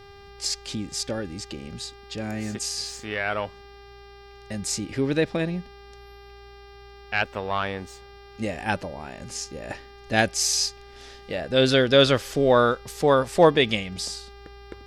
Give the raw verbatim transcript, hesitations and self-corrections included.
key start of these games. Giants, Se- Seattle, and see who were they playing again? At the Lions. Yeah, at the Lions. Yeah, that's yeah. Those are those are four four four big games.